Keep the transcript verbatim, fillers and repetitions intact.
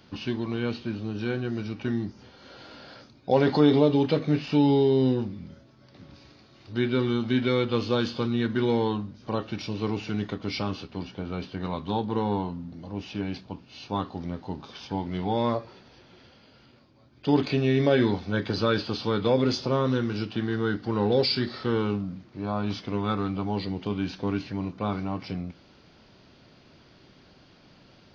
Sigurno jeste iznenađenje, međutim, onaj koji je gledao utakmicu video je da zaista nije bilo praktično za Rusiju nikakve šanse. Turska je zaista igrala dobro, Rusija je ispod svakog nekog svog nivoa. Turkinje imaju neke zaista svoje dobre strane, međutim imaju puno loših. Ja iskreno verujem da možemo to da iskoristimo na pravi način.